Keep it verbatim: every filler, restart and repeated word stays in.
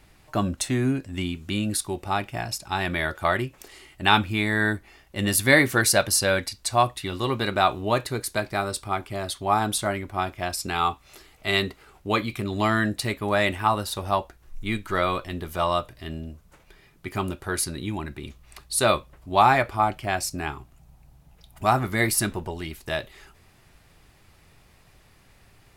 Welcome to the Being School podcast. I am Eric Hardy, and I'm here in this very first episode to talk to you a little bit about what to expect out of this podcast, why I'm starting a podcast now, and what you can learn, take away, and how this will help you grow and develop and become the person that you want to be. So, why a podcast now? Well, I have a very simple belief that